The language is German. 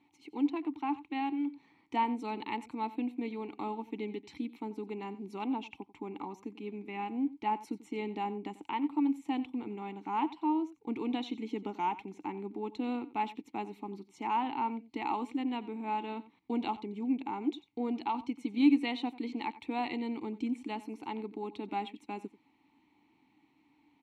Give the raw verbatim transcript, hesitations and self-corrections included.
sich untergebracht werden. Dann sollen eins Komma fünf Millionen Euro für den Betrieb von sogenannten Sonderstrukturen ausgegeben werden. Dazu zählen dann das Ankommenszentrum im neuen Rathaus und unterschiedliche Beratungsangebote, beispielsweise vom Sozialamt, der Ausländerbehörde und auch dem Jugendamt. Und auch die zivilgesellschaftlichen AkteurInnen und Dienstleistungsangebote, beispielsweise